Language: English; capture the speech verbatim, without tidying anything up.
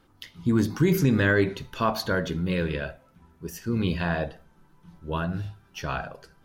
He was briefly married to pop star Jamelia, with whom he had one child.